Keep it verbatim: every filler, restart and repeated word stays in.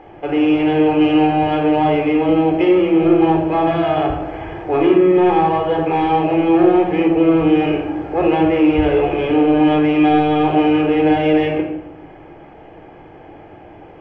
الذين يؤمنون بالغيب ويقيمون الصلاة ومما رزقناهم ينفقون والذين يؤمنون بما